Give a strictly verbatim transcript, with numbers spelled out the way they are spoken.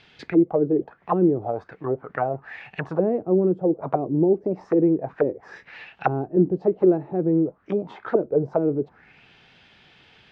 K Project. I'm your host, Rupert Brown, and today I want to talk about multi-setting effects, uh, in particular having each clip inside of it